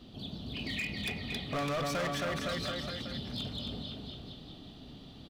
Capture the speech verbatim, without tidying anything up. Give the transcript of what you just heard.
From the upside, side, side, side, side.